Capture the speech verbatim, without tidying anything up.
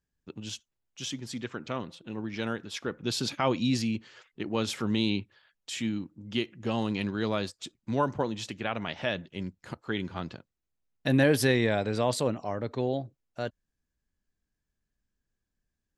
just, just so you can see different tones, and it'll regenerate the script. This is how easy it was for me to get going and realize, more importantly, just to get out of my head in creating content. And there's a, uh, there's also an article uh,